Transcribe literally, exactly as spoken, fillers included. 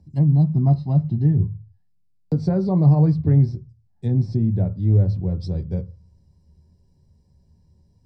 There's nothing much left to do. It says on the Holly Springs N C dot U S website that